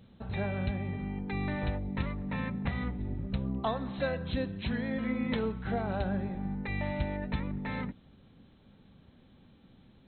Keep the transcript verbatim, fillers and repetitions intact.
On such a trivial crime.